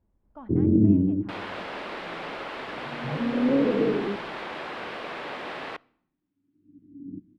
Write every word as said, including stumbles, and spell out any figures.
ก่อนหน้านี้ก็ยังเห็นทำ